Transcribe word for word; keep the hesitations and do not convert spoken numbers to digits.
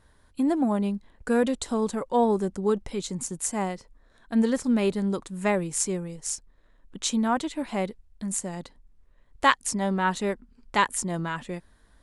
In the morning Gerda told her all that the wood-pigeons had said, and the little maiden looked very serious. But she nodded her head and said, "That's no matter, that's no matter."